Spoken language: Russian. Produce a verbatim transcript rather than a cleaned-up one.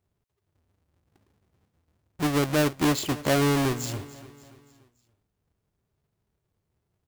Угадай песню по Energy.